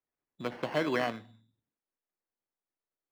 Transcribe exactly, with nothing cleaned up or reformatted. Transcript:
بس حلو يعني.